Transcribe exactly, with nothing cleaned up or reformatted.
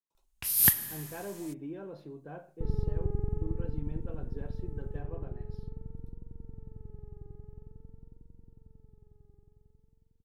Encara avui dia la ciutat és seu d'un regiment de l'exèrcit de terra danès.